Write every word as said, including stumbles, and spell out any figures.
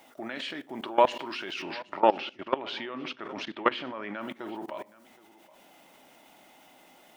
Conèixer i controlar els processos, rols i relacions que constitueixen la dinàmica grupal.